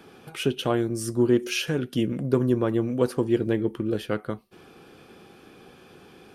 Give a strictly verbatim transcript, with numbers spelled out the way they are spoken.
zaprzeczając z góry wszelkim domniemaniom łatwowiernego Podlasiaka.